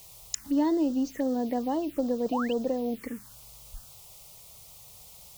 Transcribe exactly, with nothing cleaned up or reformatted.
Яна и весело. Давай поговорим. Доброе утро.